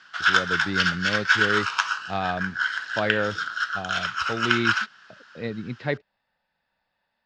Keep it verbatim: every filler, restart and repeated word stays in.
whether it be in the military, um, fire, uh, police, any type